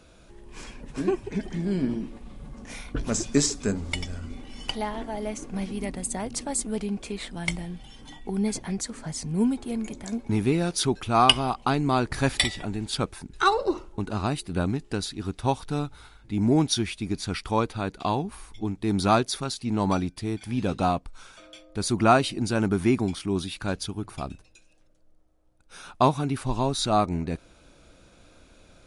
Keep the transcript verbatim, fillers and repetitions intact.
Was ist denn wieder? Clara lässt mal wieder das Salzwasser über den Tisch wandern, ohne es anzufassen, nur mit ihren Gedanken. Nivea zog Clara einmal kräftig an den Zöpfen. Au! Und erreichte damit, dass ihre Tochter die mondsüchtige Zerstreutheit auf und dem Salzfass die Normalität wiedergab, das sogleich in seine Bewegungslosigkeit zurückfand. Auch an die Voraussagen der